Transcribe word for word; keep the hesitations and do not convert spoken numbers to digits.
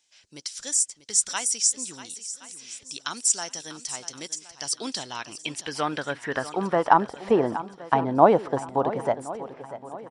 Mit Frist bis dreißigsten Juni. Die Amtsleiterin teilte mit, dass Unterlagen, insbesondere für das Umweltamt, fehlen. Eine neue Frist wurde gesetzt.